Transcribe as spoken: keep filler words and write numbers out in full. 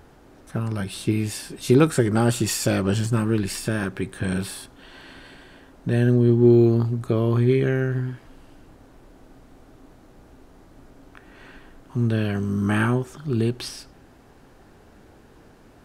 Kind of like she's, she looks like now she's sad, but she's not really sad, because then we will go here on their mouth, lips.